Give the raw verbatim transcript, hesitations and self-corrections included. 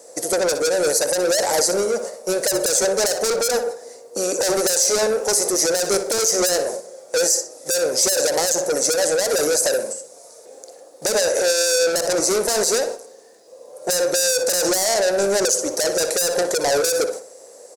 Y tú también las ves, esa familiar a ese niño, incautación de la pólvora y obligación constitucional de todo ciudadano es denunciar, llamar a su Policía Nacional y ahí estaremos. Bueno, eh, la Policía de Infancia, cuando trasladan al niño al hospital, ya queda con quemadura de